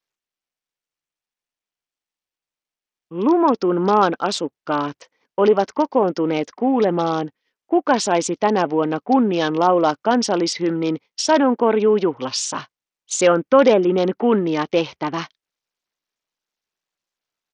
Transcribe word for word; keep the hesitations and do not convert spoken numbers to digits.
Lumotun maan asukkaat olivat kokoontuneet kuulemaan, kuka saisi tänä vuonna kunnian laulaa kansallishymnin sadonkorjuujuhlassa. Se on todellinen kunniatehtävä.